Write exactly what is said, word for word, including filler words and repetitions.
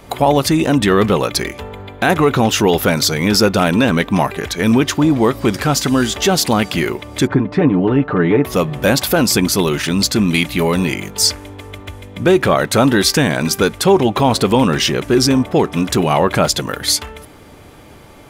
Quality and durability. Agricultural fencing is a dynamic market in which we work with customers just like you to continually create the best fencing solutions to meet your needs. Bekaert understands that total cost of ownership is important to our customers.